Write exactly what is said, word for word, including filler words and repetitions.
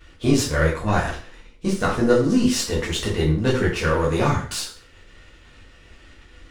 He's very quiet. He's not in the least interested in literature or the arts.